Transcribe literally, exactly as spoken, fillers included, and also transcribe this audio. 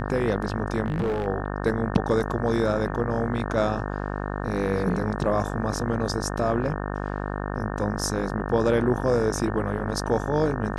y al mismo tiempo tengo un poco de comodidad económica, eh, sí. tengo un trabajo más o menos estable. Entonces me puedo dar el lujo de decir, bueno, yo no escojo,